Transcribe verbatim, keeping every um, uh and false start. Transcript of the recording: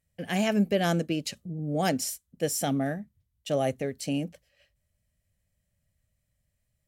And I haven't been on the beach once this summer, July thirteenth.